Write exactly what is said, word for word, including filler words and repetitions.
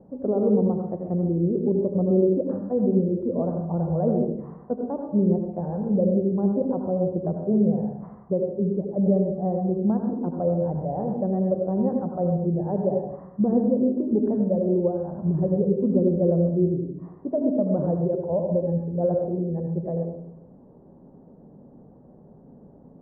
terlalu memaksakan diri untuk memiliki apa yang dimiliki orang-orang lain. Tetap niatkan dan nikmati apa yang kita punya, dan, dan uh, nikmati apa yang ada. Jangan bertanya apa yang tidak ada. Bahagia itu bukan dari luar, bahagia itu dari dalam diri. Kita bisa bahagia kok dengan segala keinginan kita yang